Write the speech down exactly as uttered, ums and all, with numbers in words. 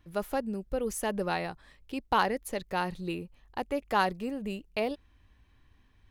ਵਫ਼ਦ ਨੂੰ ਭਰੋਸਾ ਦਿਵਾਇਆ ਕੀ ਭਾਰਤ ਸਰਕਾਰ ਲੇਹ ਅਤੇ ਕਾਰਗਿਲ ਦੀ ਐੱਲ